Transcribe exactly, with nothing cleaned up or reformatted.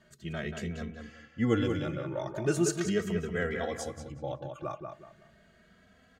the United Kingdom, you were living under a rock, and this was clear from the very outset when he bought the club.